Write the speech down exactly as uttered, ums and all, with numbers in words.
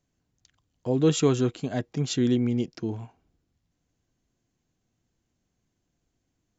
although she was joking I think she really meant it too